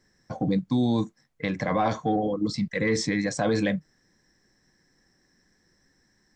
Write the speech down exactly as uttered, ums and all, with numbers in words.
la juventud, el trabajo, los intereses, ya sabes, la